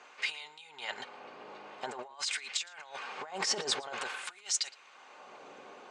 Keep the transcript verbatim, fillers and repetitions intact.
European Union, and the Wall Street Journal ranks it as one of the freest